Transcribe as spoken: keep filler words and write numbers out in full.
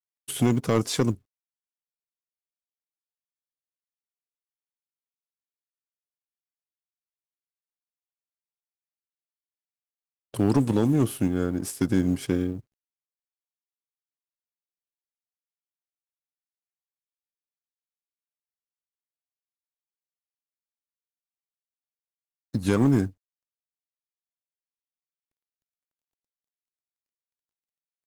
Üstüne bir tartışalım. Doğru bulamıyorsun yani istediğin bir şeyi. Yani